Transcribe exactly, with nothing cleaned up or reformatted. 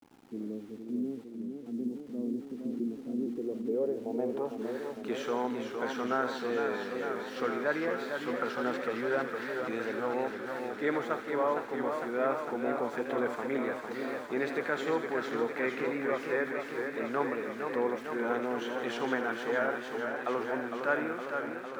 los vecinos han demostrado en estos últimos años de los peores momentos que son personas eh, solidarias, son personas que ayudan y desde luego que hemos actuado como ciudad como un concepto de familia. Y en este caso, pues lo que he querido hacer en nombre de todos los ciudadanos es homenajear a los voluntarios